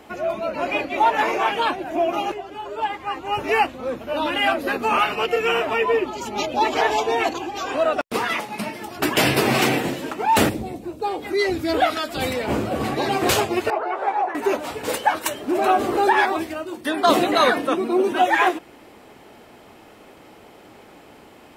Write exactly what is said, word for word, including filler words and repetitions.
बड़े अफसर को हाथ मत करो कोई भी। चाहिए चिंता चिंता